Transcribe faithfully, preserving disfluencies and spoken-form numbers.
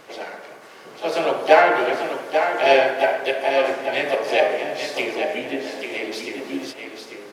Het was dan ook duidelijk, uh, dat, dat eigenlijk net al zei, steroïden, hele steroïden, hele steroïden.